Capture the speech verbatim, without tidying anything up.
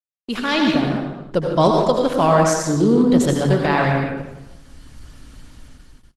Behind them, the bulk of the forest loomed as another barrier.